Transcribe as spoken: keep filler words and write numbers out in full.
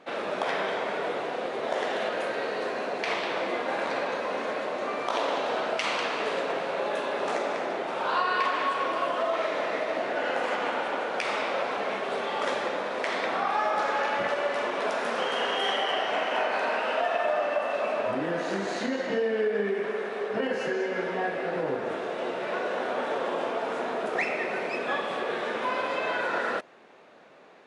diecisiete trece el marcador.